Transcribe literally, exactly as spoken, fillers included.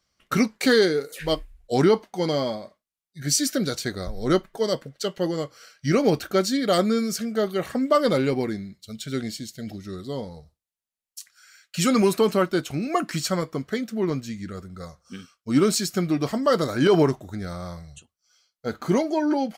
그렇게 막 어렵거나 그 시스템 자체가 어렵거나 복잡하거나 이러면 어떡하지? 라는 생각을 한 방에 날려버린 전체적인 시스템 구조여서 기존에 몬스터 헌터 할 때 정말 귀찮았던 페인트볼 던지기라든가 음. 뭐 이런 시스템들도 한 방에 다 날려버렸고 그냥 그렇죠. 네, 그런 걸로